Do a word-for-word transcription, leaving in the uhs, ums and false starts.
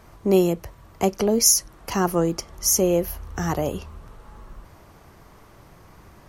Neb, eglwys, cafwyd, sef, arei.